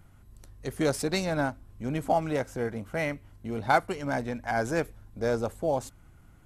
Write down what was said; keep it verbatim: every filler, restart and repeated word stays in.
If you are sitting in a uniformly accelerating frame, you will have to imagine as if there is a force